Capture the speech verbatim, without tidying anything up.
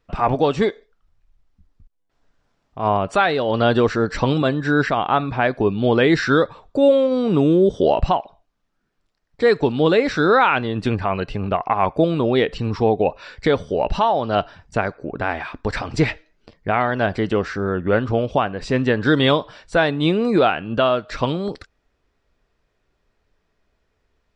爬不过去。啊，再有呢，就是城门之上安排滚木雷石，弓弩火炮。这滚木雷石啊，您经常的听到啊，弓弩也听说过，这火炮呢，在古代啊不常见。然而呢，这就是袁崇焕的先见之明，在宁远的城